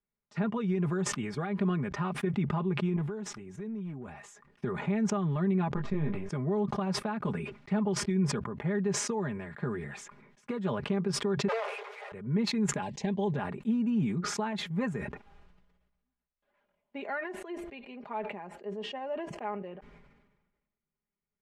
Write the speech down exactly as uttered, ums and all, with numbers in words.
Temple University is ranked among the top fifty public universities in the U S Through hands-on learning opportunities and world-class faculty, Temple students are prepared to soar in their careers. Schedule a campus tour today at admissions dot temple dot e d u slash visit. The Earnestly Speaking podcast is a show that is founded